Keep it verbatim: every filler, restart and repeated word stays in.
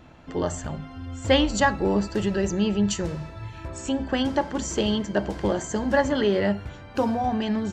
População. seis de agosto de dois mil e vinte e um. cinquenta por cento da população brasileira tomou ao menos